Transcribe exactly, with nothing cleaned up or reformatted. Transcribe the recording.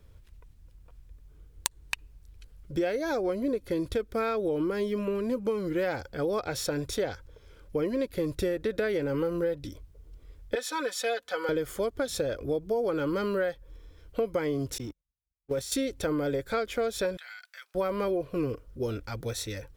Beaeɛ a wɔnwene kente paa wɔ ɔman yi mu ne bɔnwere a ɛwɔ Asante a wɔnwene kente deda yɛn amammerɛ di. Esiane sɛ Tamalefoɔ pɛ sɛ wɔbɔ wɔn amammerɛ ho ban nti, wɔasi Tamale Cultural Center a ɛboa ma wɔhunu wɔn abɔseɛ.